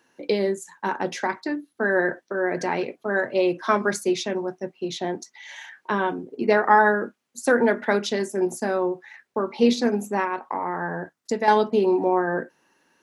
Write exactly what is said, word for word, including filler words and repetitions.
is uh, attractive for, for a diet, for a conversation with the patient. Um, there are certain approaches. And so for patients that are developing more